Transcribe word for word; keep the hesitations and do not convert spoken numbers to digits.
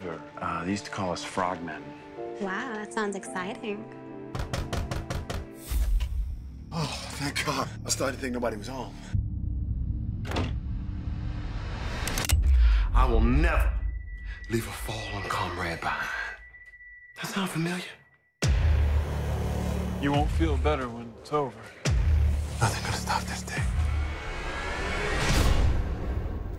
Uh, they used to call us frogmen. Wow, that sounds exciting. Oh, thank God. I started to think nobody was home. I will never leave a fallen comrade behind. That sound familiar? You won't feel better when it's over. Nothing gonna stop this day.